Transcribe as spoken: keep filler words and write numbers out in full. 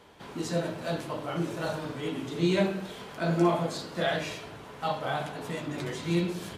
لسنة ألف وأربعمائة وثلاثة وأربعين هجرية الموافق ستة عشر أربعة ألفين واثنين وعشرين